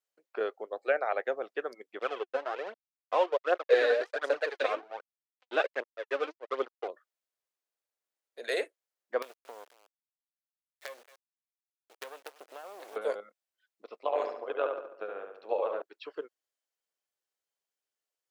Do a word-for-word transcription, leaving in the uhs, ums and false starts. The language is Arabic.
ك كنا طلعنا على جبل كده من الجبال اللي طلعنا عليها، أول ما طلعنا كده آآ نزلنا من سانت تحت على كاترين؟ المَيّة. لأ كان جبل اسمه جبل الثور. الإيه؟ جبل الثور. حلو. الجبل ده بتطلعوا و بتطلعوا اسمه إيه ده، بت بتبقوا بتشوف ال